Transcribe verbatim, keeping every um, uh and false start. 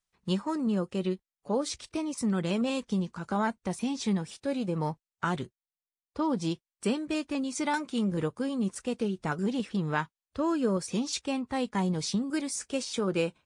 日本における公式テニスの黎明期に関わった選手の一人でもある。当時、全米テニスランキングろくいにつけていたグリフィンは、東洋選手権大会のシングルス決勝で